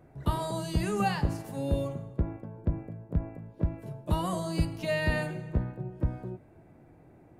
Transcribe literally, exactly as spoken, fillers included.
All you ask for, all you can.